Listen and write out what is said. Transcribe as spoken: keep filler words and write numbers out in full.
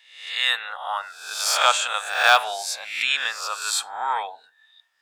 in on the discussion of the devils and demons of this world.